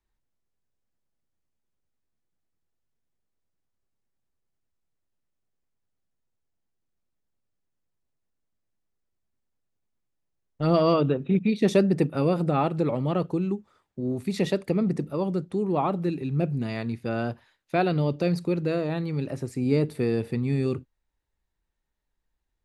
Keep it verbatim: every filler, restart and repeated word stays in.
اه اه، ده في في شاشات بتبقى واخده عرض العماره كله، وفي شاشات كمان بتبقى واخده الطول وعرض ال- المبنى يعني. ففعلا هو التايم سكوير ده يعني من الاساسيات في في نيويورك.